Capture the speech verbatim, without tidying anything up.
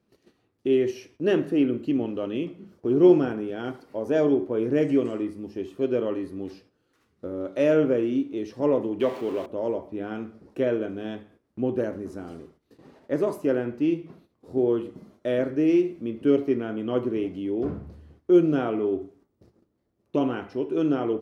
És nem félünk kimondani, hogy Romániát az európai regionalizmus és föderalizmus elvei és haladó gyakorlata alapján kellene modernizálni. Ez azt jelenti, hogy Erdély, mint történelmi nagyrégió, önálló tanácsot, önálló